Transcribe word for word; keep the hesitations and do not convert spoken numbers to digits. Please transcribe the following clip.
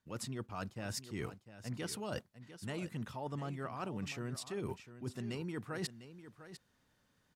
what's in your podcast queue. Podcast and guess what? And guess now what? You can call them now on your auto insurance too, with the Name Your Price. Name Your Price.